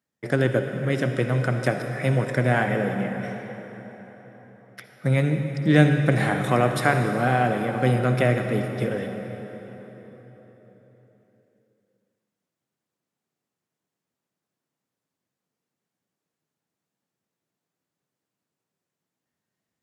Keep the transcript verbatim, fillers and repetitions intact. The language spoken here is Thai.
ก็เลยแบบไม่จำเป็นต้องกำจัดให้หมดก็ได้ อะไรอย่างเงี้ย เพราะงั้นเรื่องปัญหาคอร์รัปชัน หรือว่าอะไรเงี้ย มันก็ยังต้องแก้กันไปอีกเยอะเลย